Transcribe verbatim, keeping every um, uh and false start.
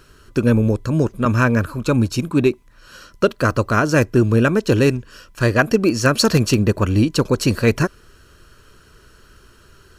Từ ngày mùng một tháng một năm hai nghìn không trăm mười chín quy định, tất cả tàu cá dài từ mười lăm mét trở lên phải gắn thiết bị giám sát hành trình để quản lý trong quá trình khai thác.